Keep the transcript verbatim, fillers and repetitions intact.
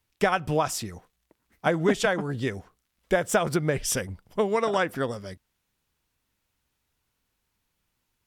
God bless you. I wish I were you. That sounds amazing. What a life you're living.